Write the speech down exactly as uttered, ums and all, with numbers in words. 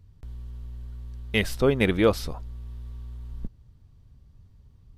Estoy nervioso.